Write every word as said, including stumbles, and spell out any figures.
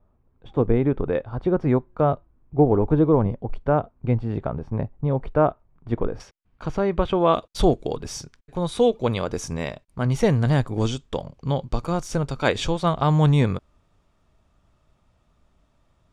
首都ベイルートではちがつよっかごごろくじ頃に起きた、現地時間ですね、に起きた事故です。火災場所は倉庫です。この倉庫にはですね、まあ、にせんななひゃくごじゅっトンの爆発性の高い硝酸アンモニウム